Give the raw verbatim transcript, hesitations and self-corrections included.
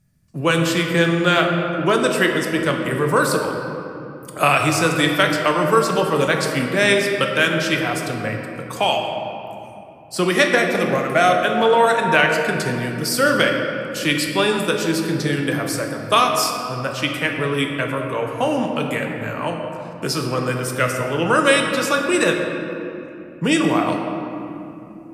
when she can, uh, when the treatments become irreversible. Uh, he says the effects are reversible for the next few days, but then she has to make the call. So we head back to the runabout, and Melora and Dax continue the survey. She explains that she's continuing to have second thoughts, and that she can't really ever go home again now. This is when they discuss The Little Mermaid, just like we did. Meanwhile,